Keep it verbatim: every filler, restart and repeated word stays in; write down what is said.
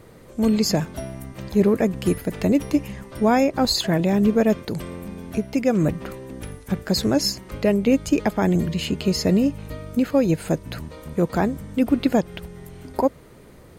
mul'isa. Yeroo dhaggeeffattanitti waa'ee Awustiraaliyaa ni barattu, itti gammaddu, akkasumas dandeettii afaan Ingilishii keessanii ni fooyyeffattu yookaan ni guddifattu.